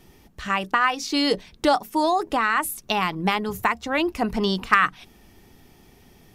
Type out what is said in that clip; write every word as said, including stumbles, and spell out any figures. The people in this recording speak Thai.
ภายใต้ชื่อ The Fuel Gas and Manufacturing Company ค่ะ